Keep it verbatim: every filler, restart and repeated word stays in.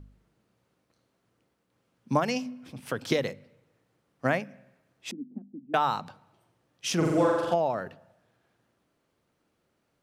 Money? Forget it, right? Should have kept a job. Should have worked hard.